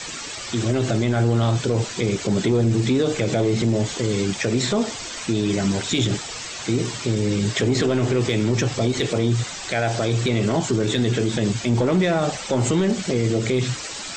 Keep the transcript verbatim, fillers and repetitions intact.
Y bueno, también algunos otros, eh, como te digo, embutidos, que acá le decimos eh, el chorizo y la morcilla, ¿sí? Eh, el chorizo, bueno, creo que en muchos países, por ahí, cada país tiene, ¿no?, su versión de chorizo. En, en Colombia consumen eh, lo que es